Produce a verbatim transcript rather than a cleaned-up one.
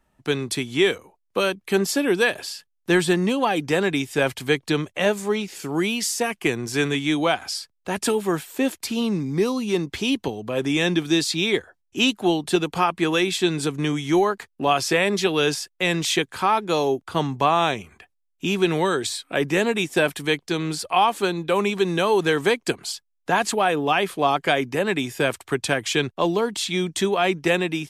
happened to you. But consider this. There's a new identity theft victim every three seconds in the U S That's over fifteen million people by the end of this year, equal to the populations of New York, Los Angeles, and Chicago combined. Even worse, identity theft victims often don't even know they're victims. That's why LifeLock Identity Theft Protection alerts you to identity